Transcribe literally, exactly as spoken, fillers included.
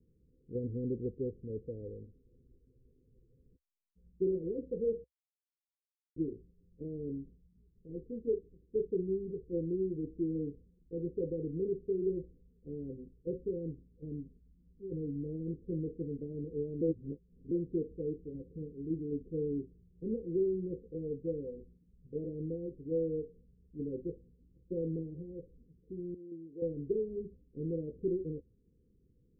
one-handed with this, no problem. So I like the whole um, I think it fits a need for me, which is, like I said, that administrative, um, let's say I'm, I'm in a non-permissive environment or I'm going to a place where I can't legally carry. I'm not wearing this all day, but I might wear it, you know, just from my house to where I'm going, and then I put it in a